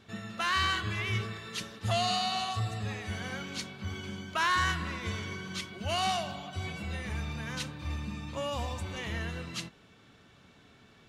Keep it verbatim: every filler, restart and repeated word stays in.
Buy me, oh, stand. Buy me, whoa, stand now, oh, stand.